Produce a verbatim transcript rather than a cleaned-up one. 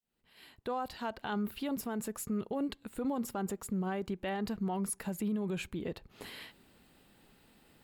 Dort hat am vierundzwanzigsten und fünfundzwanzigsten Mai die Band Monks Casino gespielt.